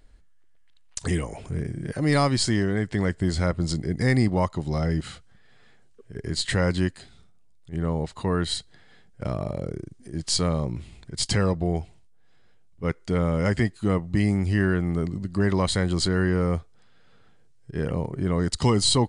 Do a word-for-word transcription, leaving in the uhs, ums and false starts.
you know, I mean, obviously, if anything like this happens in, in any walk of life, it's tragic. You know, of course, uh, it's um, it's terrible. But uh, I think uh, being here in the, the greater Los Angeles area, you know, you know, it's close, it's so